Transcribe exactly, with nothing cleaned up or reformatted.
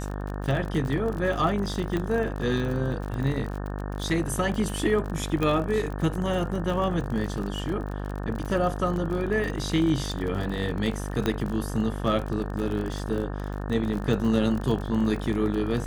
terk ediyor ve aynı şekilde e, hani şeydi, sanki hiçbir şey yokmuş gibi abi kadın hayatına devam etmeye çalışıyor. E, bir taraftan da böyle şeyi işliyor, hani Meksika'daki bu sınıf farklılıkları, işte ne bileyim kadınların toplumdaki rolü ve